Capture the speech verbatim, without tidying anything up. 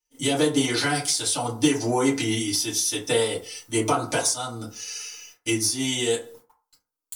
il y avait des gens qui se sont dévoués, puis c'était des bonnes personnes. Il dit,